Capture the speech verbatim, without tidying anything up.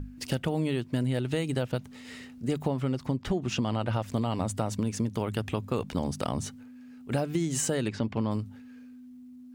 kartonger ut med en hel vägg därför att det kom från ett kontor som man hade haft någon annanstans men liksom inte orkat plocka upp någonstans. Och det här visar ju liksom på någon